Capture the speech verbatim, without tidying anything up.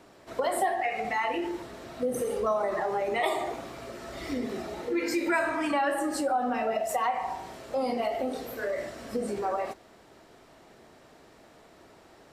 What's up, everybody? This is Lauren Elena, which you probably know since you're on my website, and uh, thank you for visiting my website.